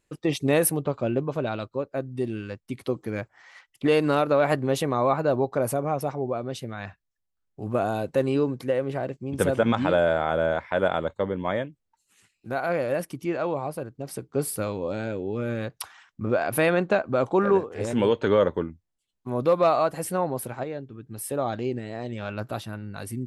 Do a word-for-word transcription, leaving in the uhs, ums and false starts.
شفتش ناس متقلبة في العلاقات قد التيك توك ده. تلاقي النهارده واحد ماشي مع واحدة، بكرة سابها صاحبه بقى ماشي معاها، وبقى تاني يوم تلاقي مش عارف مين انت ساب بتلمح على دي. على حالة على قابل معين؟ لا، ناس كتير قوي حصلت نفس القصة و... و... بقى فاهم انت بقى يعني كله تحس الموضوع يعني. تجارة كله. الموضوع بقى اه تحس ان هو مسرحية، انتوا بتمثلوا علينا يعني، ولا انتوا عشان عايزين